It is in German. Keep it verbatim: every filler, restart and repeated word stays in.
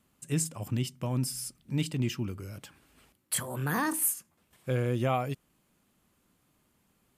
ist auch nicht bei uns nicht in die Schule gehört. Thomas? Äh, ja, ich